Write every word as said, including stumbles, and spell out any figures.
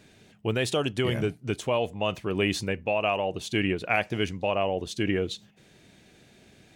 When they started doing yeah. the the twelve month release and they bought out all the studios, Activision bought out all the studios.